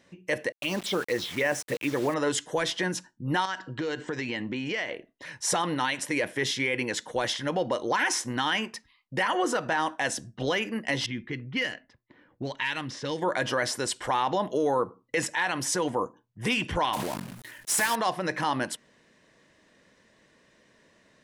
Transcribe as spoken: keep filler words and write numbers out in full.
If the answer is yes to either one of those questions, not good for the N B A. Some nights the officiating is questionable, but last night, that was about as blatant as you could get. Will Adam Silver address this problem, or is Adam Silver the problem? Sound off in the comments.